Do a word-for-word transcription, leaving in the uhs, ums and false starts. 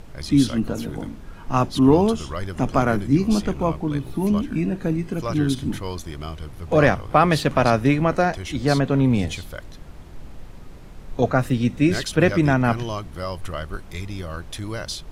σύζουν τα λεγόμενα. Απλώς τα παραδείγματα που ακολουθούν είναι καλύτερα από τον ορισμό. Ωραία, πάμε σε παραδείγματα για μετωνυμίες. Ο καθηγητής πρέπει να αναπτύξει